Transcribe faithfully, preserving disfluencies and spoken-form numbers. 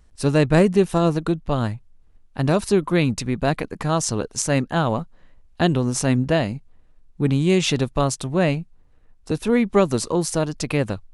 So they bade their father good-bye, and after agreeing to be back at the castle at the same hour and on the same day, when a year should have passed away, the three brothers all started together.